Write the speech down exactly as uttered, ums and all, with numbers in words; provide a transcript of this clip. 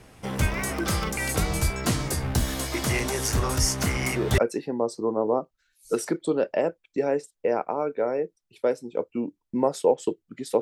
Als ich in Barcelona war, es gibt so eine App, die heißt R A Guide. Ich weiß nicht, ob du machst du auch so, gehst du auch